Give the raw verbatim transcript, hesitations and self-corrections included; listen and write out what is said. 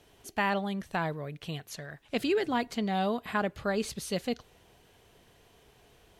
battling thyroid cancer. If you would like to know how to pray specifically